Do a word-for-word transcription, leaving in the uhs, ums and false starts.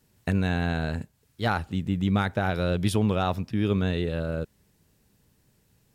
En uh, ja, die, die, die maakt daar uh, bijzondere avonturen mee. Uh,